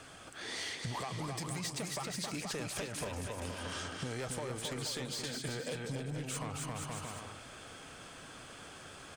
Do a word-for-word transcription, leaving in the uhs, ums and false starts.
i programmet, men det vidste jeg faktisk ikke, da jeg faldt for ham. Jeg får jo tilsendt alt muligt fra, fra, fra